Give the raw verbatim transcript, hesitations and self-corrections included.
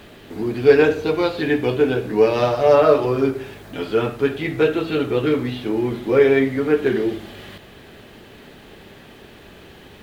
Voudrais la savoir si les bords de la Loire, dans un petit bateau sur le bord de ruisseau, je vois une matelot.